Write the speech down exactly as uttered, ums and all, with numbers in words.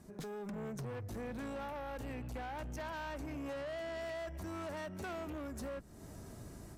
तो मुझे फिर और क्या चाहिए, तू है तो मुझे